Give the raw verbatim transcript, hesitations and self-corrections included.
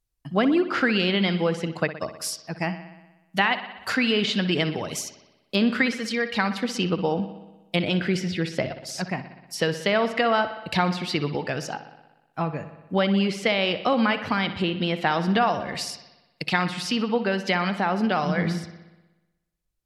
When you create an invoice in QuickBooks, okay, that creation of the invoice increases your accounts receivable and increases your sales. Okay. So sales go up, accounts receivable goes up. All good. When you say, oh, my client paid me one thousand dollars, accounts receivable goes down one thousand dollars, mm-hmm.